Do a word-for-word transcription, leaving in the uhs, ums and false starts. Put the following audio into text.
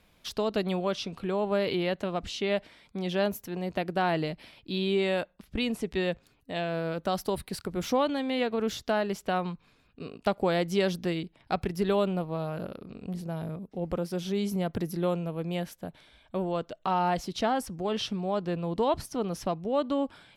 что-то не очень клевое, и это вообще не женственно и так далее. И, в принципе, э, толстовки с капюшонами, я говорю, считались там такой одеждой определенного, не знаю, образа жизни, определенного места. Вот. А сейчас больше моды на удобство, на свободу,